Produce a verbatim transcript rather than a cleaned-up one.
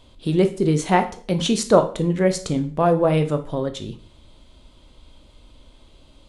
He lifted his hat and she stopped and addressed him by way of apology.